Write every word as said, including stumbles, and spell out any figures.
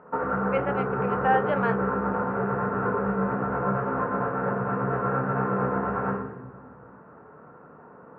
Cuéntame, ¿por qué me estabas llamando?